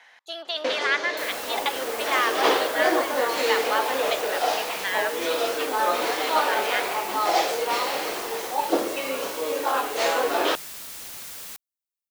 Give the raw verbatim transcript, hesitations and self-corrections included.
จริงๆมีร้านอาหารที่อยุธยาก็ดีนะแบบว่ามันเป็นแบบริมน้ำที่ที่มองอะไรประมาณนี้